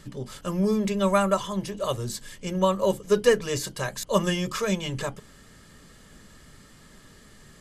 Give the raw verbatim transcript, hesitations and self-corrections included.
and wounding around a hundred others in one of the deadliest attacks on the Ukrainian capital.